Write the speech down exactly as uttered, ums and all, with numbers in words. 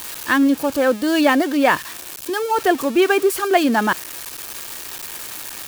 आंनि खथायाव दैयानो गैया! नों हटेलखौ बेबायदि सामलायो नामा?